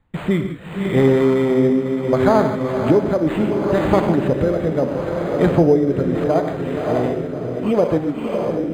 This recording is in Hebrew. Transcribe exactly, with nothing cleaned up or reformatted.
מחר, יום חמישי, תכף אנחנו נספר לכם גם איפה רואים את המשחק. אם אתם